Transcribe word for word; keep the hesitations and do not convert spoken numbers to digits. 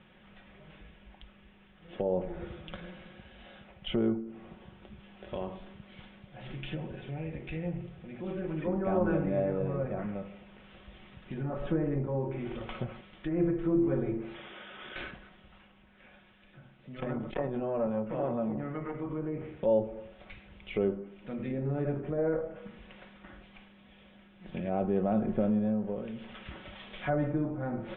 False. True. False. He killed this right again. When he goes in, when you go on your own end, yeah, yeah, right. He's an Australian goalkeeper. David Goodwillie. Changing order now. Go on, can you remember Goodwillie? False. True. Dundee United player. Yeah, I'll be a man, it's on you now, boys. Harry Goopans.